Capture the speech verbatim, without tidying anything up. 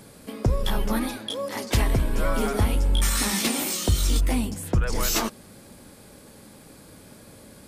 I want it, I got it. You like my hair? Gee, thanks.